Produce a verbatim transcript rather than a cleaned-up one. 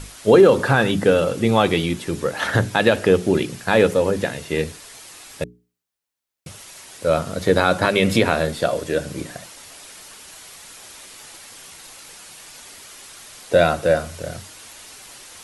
我有看一个另外一个 YouTuber， 他叫哥布林，他有时候会讲一些，对吧？而且他他年纪还很小，我觉得很厉害。对啊，对啊，对啊。